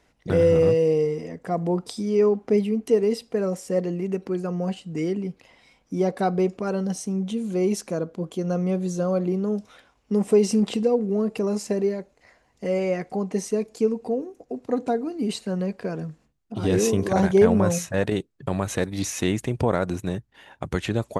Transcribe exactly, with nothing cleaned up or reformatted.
Aham. É, acabou que eu perdi o interesse pela série ali depois da morte dele e acabei parando assim de vez, cara, porque na minha visão ali não, não fez sentido algum aquela série é, acontecer aquilo com o protagonista, né, cara? E Aí eu assim, cara, larguei é uma mão. série, é uma série de seis temporadas, né? A partir da